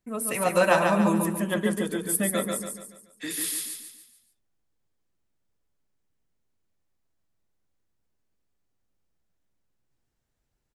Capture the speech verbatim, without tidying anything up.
Você, eu adorava a música de abertura desse negócio.